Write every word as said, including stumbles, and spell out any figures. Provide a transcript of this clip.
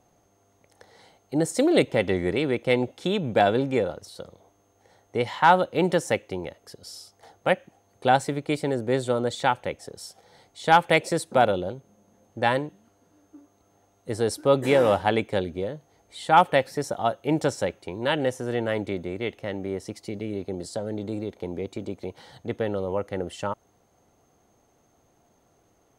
In a similar category, we can keep bevel gear also. They have intersecting axis, but classification is based on the shaft axis. Shaft axis parallel, then is a spur gear or helical gear. Shaft axis are intersecting, not necessarily ninety degree, it can be a sixty degree, it can be seventy degree, it can be eighty degree, depending on the what kind of shaft.